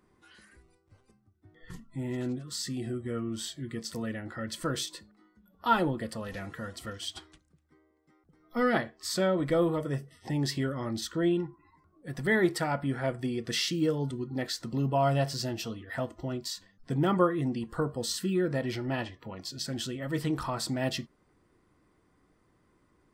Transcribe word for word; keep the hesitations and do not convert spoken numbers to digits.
And we'll see who goes, who gets to lay down cards first. I will get to lay down cards first. Alright, so we go over the things here on screen. At the very top you have the, the shield with, next to the blue bar. That's essentially your health points. The number in the purple sphere, that is your magic points. Essentially everything costs magic